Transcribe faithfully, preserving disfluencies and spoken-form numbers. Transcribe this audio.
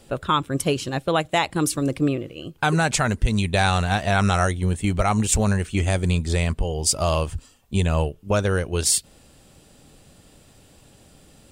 of confrontation. I feel like that comes from the community. I'm not trying to pin you down, and I'm not arguing with you, but I'm just wondering if you have any examples of, you know, whether it was